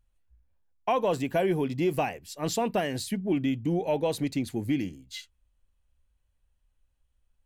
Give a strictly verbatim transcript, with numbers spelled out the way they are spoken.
August dey carry holiday vibes, and sometimes people dey do August meetings for village.